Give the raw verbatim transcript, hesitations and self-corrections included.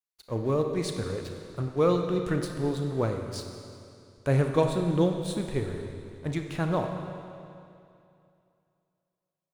a worldly spirit and worldly principles and ways. They have gotten naught superior, and you cannot